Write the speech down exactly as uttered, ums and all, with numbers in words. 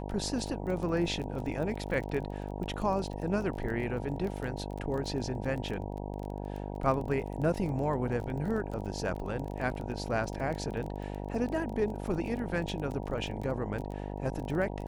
persistent revelation of the unexpected which caused another period of indifference towards his invention. Probably nothing more would have been heard of the Zeppelin after this last accident had it not been for the intervention of the Prussian government at the direct